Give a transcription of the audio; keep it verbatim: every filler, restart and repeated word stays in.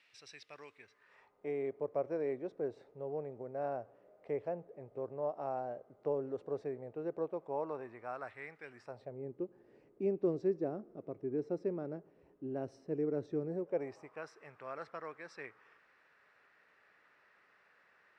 Esas seis parroquias. Eh, por parte de ellos, pues no hubo ninguna queja en, en torno a todos los procedimientos de protocolo, de llegada a la gente, el distanciamiento, y entonces ya, a partir de esta semana, las celebraciones eucarísticas en todas las parroquias se